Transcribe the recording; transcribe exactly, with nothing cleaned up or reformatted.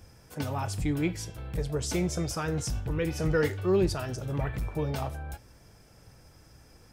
in the last few weeks is we're seeing some signs, or maybe some very early signs, of the market cooling off.